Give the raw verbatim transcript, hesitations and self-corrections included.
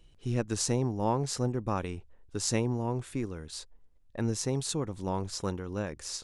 He had the same long, slender body, the same long feelers, and the same sort of long, slender legs.